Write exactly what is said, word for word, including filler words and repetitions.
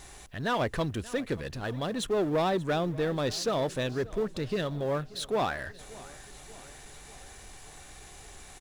And now I come to think of it, I might as well ride round there myself and report to him or Squire.